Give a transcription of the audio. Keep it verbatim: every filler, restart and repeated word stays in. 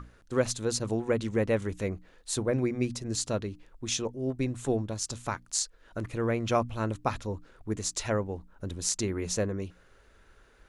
The rest of us have already read everything, so when we meet in the study, we shall all be informed as to facts, and can arrange our plan of battle with this terrible and mysterious enemy.